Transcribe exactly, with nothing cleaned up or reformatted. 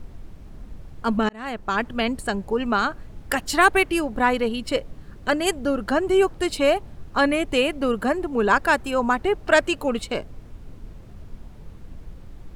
અમારા એપાર્ટમેન્ટ સંકુલમાં કચરાપેટી ઉભરાઈ રહી છે અને દુર્ગંધયુક્ત છે અને તે દુર્ગંધ મુલાકાતીઓ માટે પ્રતિકૂળ છે.